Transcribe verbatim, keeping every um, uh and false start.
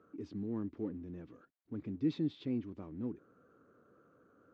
is more important than ever. When conditions change without notice,